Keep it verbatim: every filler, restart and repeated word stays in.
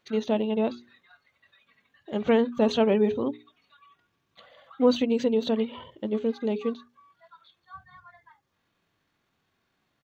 clear starting areas. And friends, that's not very beautiful. Most readings and new starting and different collections.